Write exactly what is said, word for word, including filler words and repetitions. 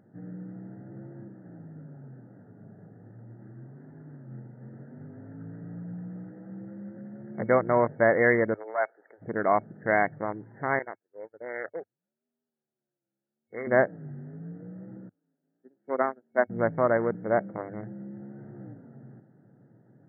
I don't know if that area to the left is considered off the track, so I'm trying not to go over there. Oh. Okay, that didn't slow down as fast as I thought I would for that corner.